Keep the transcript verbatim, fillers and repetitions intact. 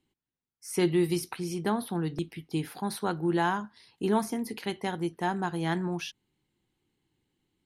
Ses deux vice-présidents sont le député François Goulard et l'ancienne secrétaire d'État Marie-Anne Monchamp.